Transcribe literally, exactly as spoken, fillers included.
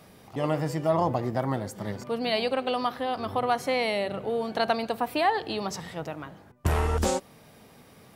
Yo necesito algo para quitarme el estrés. Pues mira, yo creo que lo mejor va a ser un tratamiento facial y un masaje geotermal.